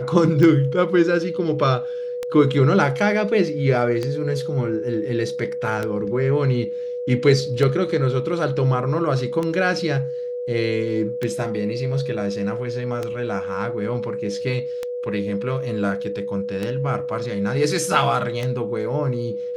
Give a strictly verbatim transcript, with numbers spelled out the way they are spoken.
conducta, pues así como para que uno la caga, pues, y a veces uno es como el, el espectador, huevón, y, y pues yo creo que nosotros al tomárnoslo así con gracia, eh, pues también hicimos que la escena fuese más relajada, huevón, porque es que, por ejemplo, en la que te conté del bar, parce, ahí nadie se estaba riendo, huevón, y